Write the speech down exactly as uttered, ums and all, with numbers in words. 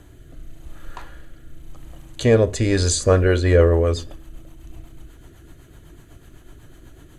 Candle T is as slender as he ever was.